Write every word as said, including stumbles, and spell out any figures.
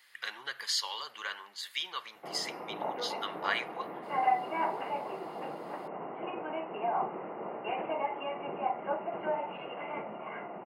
En una cassola durant uns vint o vint-i-cinc minuts amb aigua.